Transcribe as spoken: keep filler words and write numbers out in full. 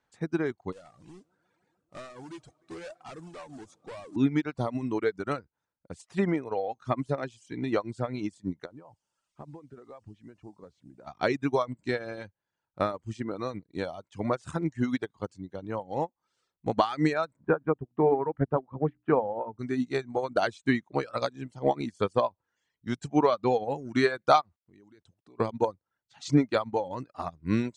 새들의 고향. 아, 우리 독도의 아름다운 모습과 의미를 담은 노래들을 스트리밍으로 감상하실 수 있는 영상이 있으니까요. 한번 들어가 보시면 좋을 것 같습니다. 아이들과 함께 아, 보시면은 예, 정말 산 교육이 될 것 같으니까요. 뭐 마음이야 진짜 저 독도로 배 타고 가고 싶죠. 근데 이게 뭐 날씨도 있고 뭐 여러 가지 좀 상황이 있어서 유튜브로라도 우리의 땅, 우리의 독도를 한번 자신 있게 한번 아, 음,